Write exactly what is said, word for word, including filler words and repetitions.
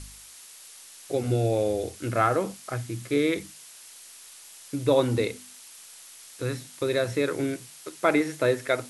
como raro, así que ¿dónde? Entonces podría ser un París está descartado.